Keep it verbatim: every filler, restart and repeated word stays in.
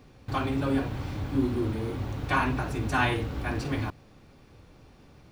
ตอนนี้เรายังอยู่อยู่ในการตัดสินใจกันใช่ไหมครับ